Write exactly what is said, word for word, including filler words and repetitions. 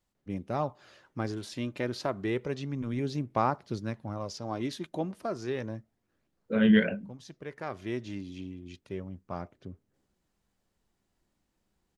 ambiental, mas eu sim quero saber para diminuir os impactos, né, com relação a isso e como fazer, né? Tá ligado? Como se precaver de, de, de ter um impacto.